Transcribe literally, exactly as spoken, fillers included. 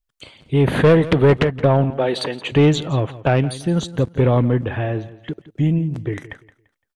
He felt weighted down by centuries of time since the pyramid had been built.